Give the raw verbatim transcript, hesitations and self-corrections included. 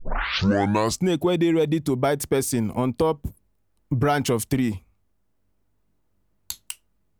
Snake where they ready to bite person on top branch of tree.